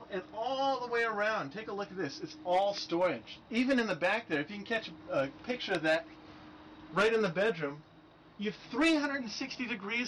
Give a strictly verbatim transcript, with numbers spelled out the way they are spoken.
And all the way around, take a look at this. It's all storage. Even in the back there, if you can catch a picture of that, right in the bedroom, you have three hundred sixty degrees